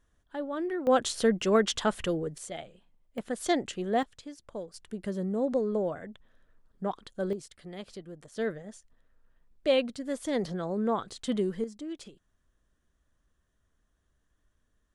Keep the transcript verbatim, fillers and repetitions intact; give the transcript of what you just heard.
I wonder what Sir George Tufto would say if a sentry left his post because a noble lord, not the least connected with the service, begged the sentinel not to do his duty.